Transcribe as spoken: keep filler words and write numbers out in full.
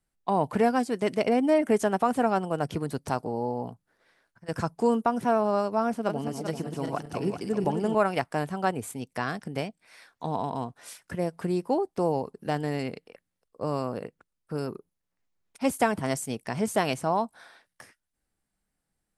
어, 그래가지고 내, 내, 맨날 그랬잖아. 빵 사러 가는 거나 기분 좋다고. 근데 가끔 빵 사, 빵을 사다 먹는 거 진짜 기분 좋은 것 같아. 이- 이것도 먹는 거랑 약간 상관이 있으니까. 근데, 어, 어, 어. 그래, 그리고 또 나는, 어, 그 헬스장을 다녔으니까 헬스장에서